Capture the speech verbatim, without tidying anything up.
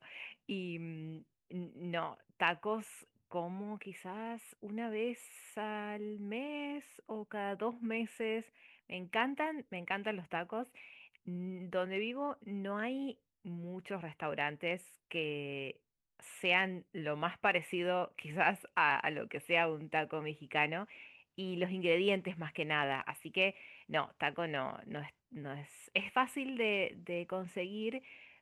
Y mm, n- no, tacos como quizás una vez al mes o cada dos meses. Me encantan, me encantan los tacos. Mm, Donde vivo no hay muchos restaurantes que sean lo más parecido quizás a, a lo que sea un taco mexicano y los ingredientes más que nada. Así que no, taco no, no es, no es, es fácil de, de conseguir,